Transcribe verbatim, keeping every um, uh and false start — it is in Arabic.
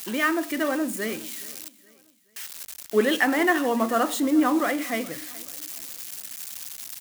ليه عمل كده ولا ازاي؟ وللامانه هو ما طلبش مني عمره اي حاجه.